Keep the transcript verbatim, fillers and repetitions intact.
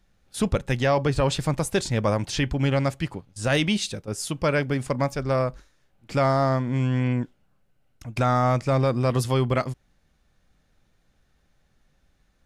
Super, T G A obejrzało się fantastycznie, chyba tam trzy i pół miliona w piku. Zajebiście, to jest super jakby informacja dla dla mm, dla, dla, dla, dla rozwoju bra